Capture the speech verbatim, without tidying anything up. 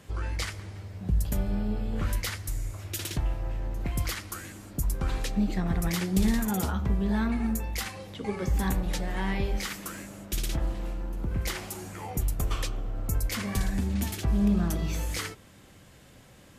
Ini kamar mandinya, kalau aku bilang cukup besar nih guys, dan minimalis.